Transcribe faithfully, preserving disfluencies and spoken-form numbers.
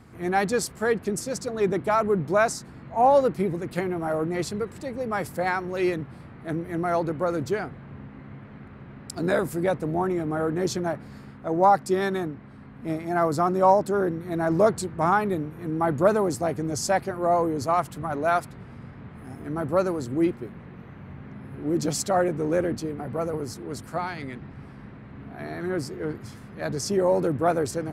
And I just prayed consistently that God would bless all the people that came to my ordination, but particularly my family and, and, and my older brother, Jim. I'll never forget the morning of my ordination. I, I walked in and, and I was on the altar and, and I looked behind and, and my brother was like in the second row. He was off to my left and my brother was weeping. We just started the liturgy and my brother was, was crying. And, and it was, it was, you had to see your older brother sitting there.